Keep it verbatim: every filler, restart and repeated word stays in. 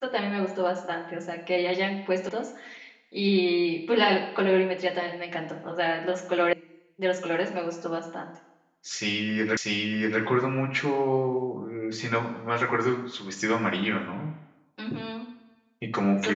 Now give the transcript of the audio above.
Eso también me gustó bastante, o sea, que hayan puestos y pues la colorimetría también me encantó, o sea, los colores de los colores me gustó bastante. Sí, re- sí, recuerdo mucho, eh, si no más recuerdo su vestido amarillo, ¿no? Ujú. Y como que